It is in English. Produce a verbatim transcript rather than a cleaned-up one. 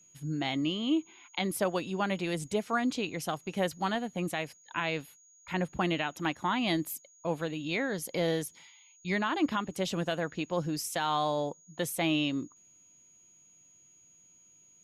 many. And so what you want to do is differentiate yourself, because one of the things I've I've kind of pointed out to my clients over the years is you're not in competition with other people who sell the same